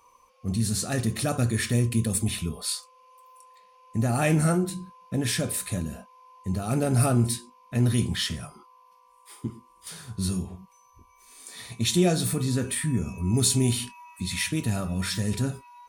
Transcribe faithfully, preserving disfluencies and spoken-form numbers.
und dieses alte Klappergestell geht auf mich los. In der einen Hand eine Schöpfkelle, in der anderen Hand ein Regenschirm. So. Ich stehe also vor dieser Tür und muss mich, wie sich später herausstellte,